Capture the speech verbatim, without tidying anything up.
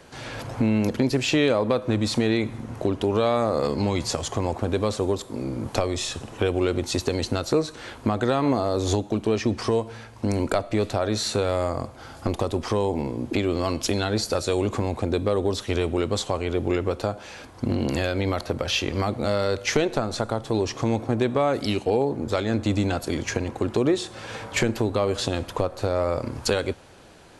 პრინციპში ალბათ ნებისმიერი კულტურა მოიცავს ქვემოქმედებას როგორც თავის ღირებულებით სისტემის ნაწილს, მაგრამ ზოგ კულტურაში უფრო მკაფიოდ არის ან თქვათ უფრო ან წინ არის წაწეული ქვემოქმედება როგორც ღირებულება სხვა ღირებულებათა მიმართებაში. ჩვენთან საქართველოში ქვემოქმედება იყო ძალიან დიდი ნაწილი ჩვენი კულტურის. ჩვენ თუ გავიხსენებთ თქვათ წერაკით